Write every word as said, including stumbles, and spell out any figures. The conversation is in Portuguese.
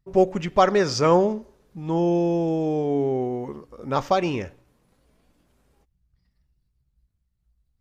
um pouco de parmesão no, na farinha.